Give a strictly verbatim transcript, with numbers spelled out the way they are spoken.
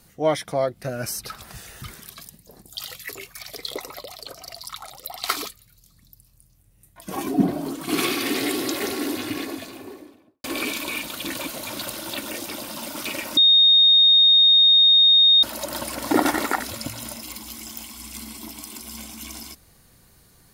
wash clog test.